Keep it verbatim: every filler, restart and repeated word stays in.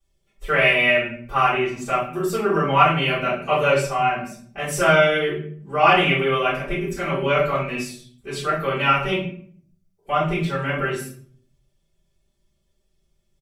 three a.m. parties and stuff sort of reminded me of that of those times. And so writing it, we were like, I think it's going to work on this this record. Now, I think one thing to remember is